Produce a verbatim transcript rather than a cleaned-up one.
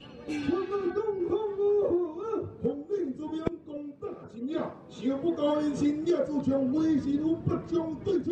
我们东方哦，奉令中央攻打真正，想不到因新野自强威势如不将对手。